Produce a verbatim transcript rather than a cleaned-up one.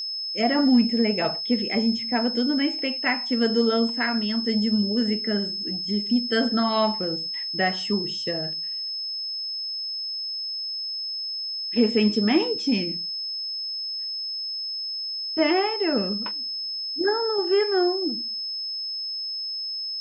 Era muito legal, porque a gente ficava tudo na expectativa do lançamento de músicas, de fitas novas da Xuxa. Recentemente? Sério? Não, não vi, não.